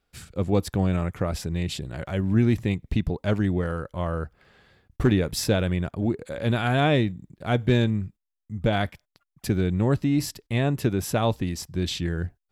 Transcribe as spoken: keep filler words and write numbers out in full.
of what's going on across the nation. I, I really think people everywhere are pretty upset. I mean, we, and I, I've been back to the Northeast and to the Southeast this year